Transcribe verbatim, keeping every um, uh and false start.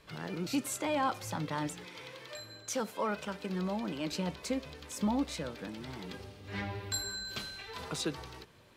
And she'd stay up sometimes till four o'clock in the morning, and she had two small children then. I said,